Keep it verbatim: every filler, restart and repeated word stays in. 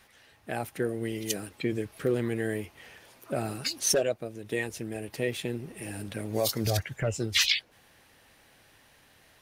after we uh, do the preliminary uh, setup of the dance and meditation. And uh, welcome, Doctor Cousins.